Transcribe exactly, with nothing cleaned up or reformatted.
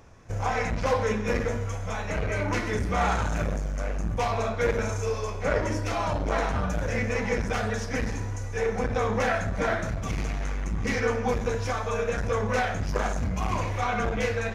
I ain't joking, nigga. My nigga ain't weak as mine. Fall up in the hood, hey, we start wild. These niggas out here snitching, they with the rap pack. Hit them with the chopper, that's the rap trap. Find them in the